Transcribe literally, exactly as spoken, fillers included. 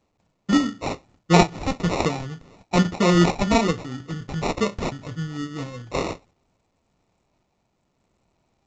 Luke, like Pakistan, employs analogy in construction of new words.